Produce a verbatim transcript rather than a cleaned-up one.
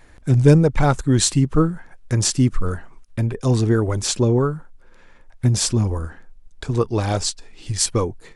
And then the path grew steeper and steeper, and Elzevir went slower and slower, till at last he spoke.